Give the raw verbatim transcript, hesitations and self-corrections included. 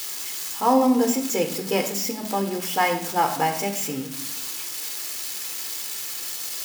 How long does it take to get to Singapore Youth Flying Club by taxi?